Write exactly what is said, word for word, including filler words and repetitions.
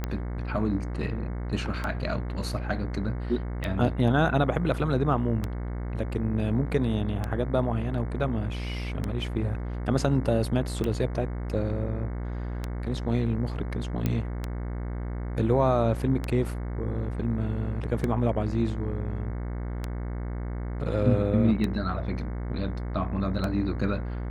بت بتحاول ت تشرح حاجة أو توصّل حاجة وكده، أ يعني يعني أنا أنا باحب الأفلام القديمة عمومًا، لكن ممكن يعني حاجات بقى معيّنة وكده مش ما ليش فيها، يعني مثلًا أنت سمعت الثلاثية بتاعة كان اسمه إيه المخرج كان اسمه إيه؟ اللي هو فيلم الكيف وفيلم اللي كان فيه محمود عبد العزيز و فيلم آآ جميل جدًا على فكرة، بجد بتاع محمود عبد العزيز وكده.